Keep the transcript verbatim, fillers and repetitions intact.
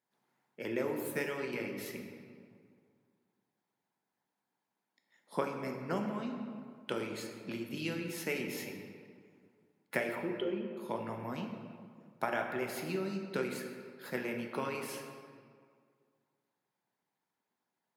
ελεύθερο ιέησιν. Hoimennomoi tois lidioi seisin, kai hutoi honomoi, paraplesioi tois hellenicois